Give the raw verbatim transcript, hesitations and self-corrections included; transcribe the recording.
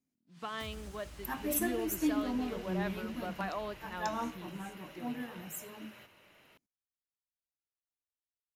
buying what the, the mule is selling me or whatever, but by all accounts, he's doing fine.